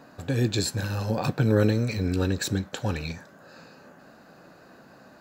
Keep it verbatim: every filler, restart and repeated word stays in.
Edge is now up and running in Linux Mint twenty.